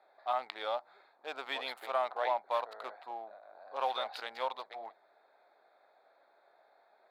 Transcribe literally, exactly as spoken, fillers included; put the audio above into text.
Англия е да видим Франк Лампард като роден треньор да получи